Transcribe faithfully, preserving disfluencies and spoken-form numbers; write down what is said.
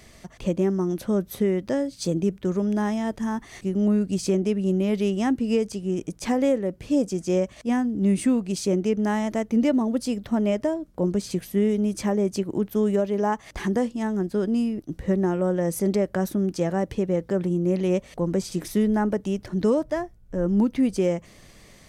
Tede mangcho chu da jendip durum na ya tha ngui gi jendip ine ri yang phige ji chale le phe ji je yang nushu gi jendip na ya da tinde mangbu ji thone da gombu siksu ni chale ji uzu yorila thanda yang anzo ni phena lo le sende kasum jega phebe ge li ne le gombu siksu number di thondo da mutu je